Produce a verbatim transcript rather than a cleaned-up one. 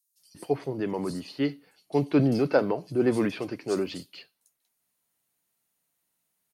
profondément modifié compte tenu notamment de l'évolution technologique.